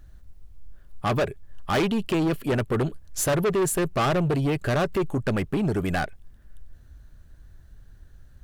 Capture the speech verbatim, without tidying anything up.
அவர் ITKF எனப்படும் சர்வதேச பாரம்பரிய கராத்தே கூட்டமைப்பை நிறுவினார்.